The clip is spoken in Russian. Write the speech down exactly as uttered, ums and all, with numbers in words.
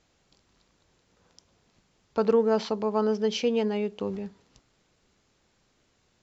подруга особого назначения на ютубе